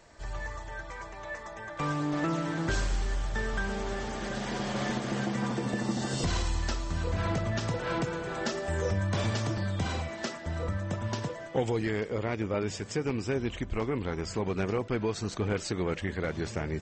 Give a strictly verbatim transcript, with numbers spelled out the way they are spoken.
Ovo je Radio dvadeset sedam, zajednički program Radio Slobodna Evropa i bosansko-hercegovačkih radio stanica.